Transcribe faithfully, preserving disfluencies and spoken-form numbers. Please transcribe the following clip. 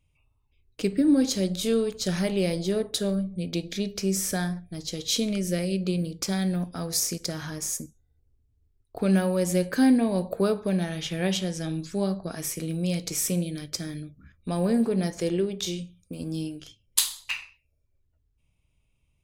Kipimo cha juu cha hali ya joto ni digrii tisa na cha chini zaidi ni tano au sita hasi. Kuna uwezekano wa kuwepo na rasharasha za mvua kwa asilimia tisini na tano. Mawingu na theluji ni nyingi.